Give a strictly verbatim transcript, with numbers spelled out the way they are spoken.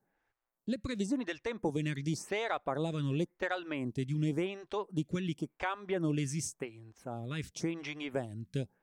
Le previsioni del tempo venerdì sera parlavano letteralmente di un evento di quelli che cambiano l'esistenza, life-changing event,